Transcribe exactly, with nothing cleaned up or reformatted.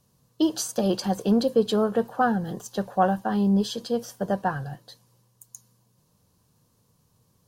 Each state has individual requirements to qualify initiatives for the ballot.